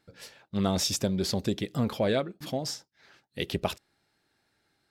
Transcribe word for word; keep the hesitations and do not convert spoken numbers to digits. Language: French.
On a un système de santé qui est incroyable en France et qui est parti